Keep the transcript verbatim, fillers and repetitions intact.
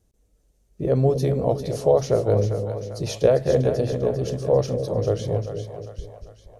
Wir ermutigen auch die Forscherinnen, sich stärker in der technologischen Forschung zu engagieren.